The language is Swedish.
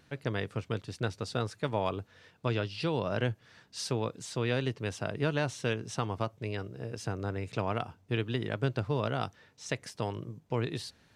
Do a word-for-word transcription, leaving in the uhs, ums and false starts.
mig först möjligtvis nästa svenska val vad jag gör, så, så jag är lite mer så här, jag läser sammanfattningen eh, sen när ni är klara, hur det blir. Jag behöver inte höra sexton